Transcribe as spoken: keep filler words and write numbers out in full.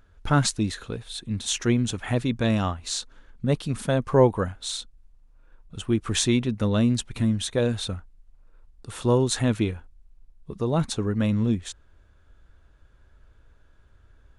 past these cliffs into streams of heavy bay ice, making fair progress. As we proceeded, the lanes became scarcer, the floes heavier, but the latter remained loose.